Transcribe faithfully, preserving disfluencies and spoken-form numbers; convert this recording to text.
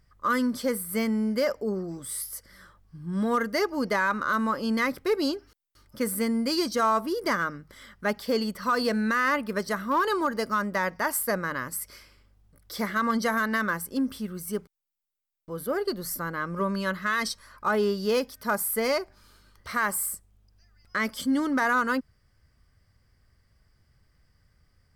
آنکه زنده اوست. مرده بودم اما اینک ببین که زنده جاویدم و کلیدهای مرگ و جهان مردگان در دست من است که همان جهنم است. این پیروزی بزرگ دوستانم. رومیان هشت آیه یک تا سه. پس اکنون برای آنان